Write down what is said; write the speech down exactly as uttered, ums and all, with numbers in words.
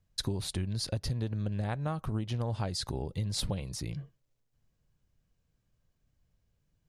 School students attended Monadnock Regional High School in Swansea.